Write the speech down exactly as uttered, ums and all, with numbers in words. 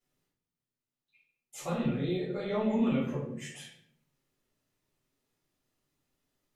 Finally, a young woman approached.